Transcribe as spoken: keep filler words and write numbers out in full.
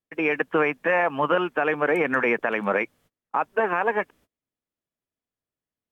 எடுத்து வைத்த முதல் தலைமுறை என்னுடைய தலைமுறை. அந்த காலகட்ட